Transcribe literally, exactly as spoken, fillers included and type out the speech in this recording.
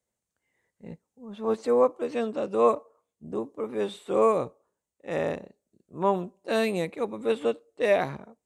Você é o apresentador do professor é, Montanha, que é o professor Terra.